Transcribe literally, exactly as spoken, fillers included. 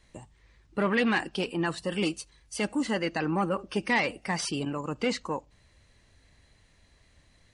Problema que en Austerlitz se acusa de tal modo que cae casi en lo grotesco.